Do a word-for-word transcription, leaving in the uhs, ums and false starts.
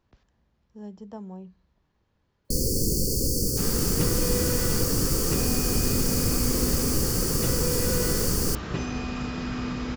зайди домой